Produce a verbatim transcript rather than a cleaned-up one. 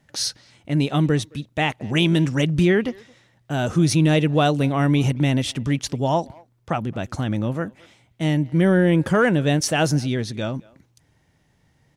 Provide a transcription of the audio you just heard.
and the Umbers beat back Raymond Redbeard, uh, whose united wildling army had managed to breach the wall, probably by climbing over. And mirroring current events thousands of years ago,